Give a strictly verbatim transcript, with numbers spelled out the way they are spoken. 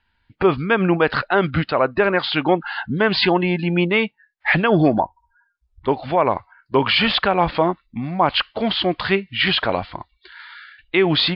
Ils peuvent même nous mettre un but à la dernière seconde, même si on est éliminé. Donc voilà. Donc jusqu'à la fin, match concentré jusqu'à la fin. Et aussi,